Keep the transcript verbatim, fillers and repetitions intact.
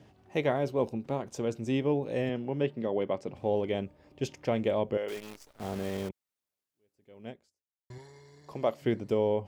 Hey guys, welcome back to Resident Evil. Um, we're making our way back to the hall again, just to try and get our bearings and um, where to go next. Come back through the door,